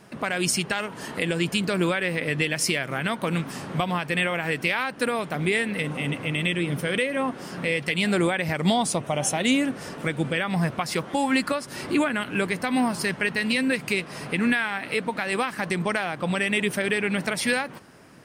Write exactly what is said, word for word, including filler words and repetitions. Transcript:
para visitar eh, los distintos lugares de la sierra, ¿no? Con, vamos a tener obras de teatro también en, en, en enero y en febrero, eh, teniendo lugares hermosos para salir, recuperamos espacios públicos y bueno, lo que estamos eh, pretendiendo es que en una época de baja temporada como era enero y febrero en nuestra ciudad,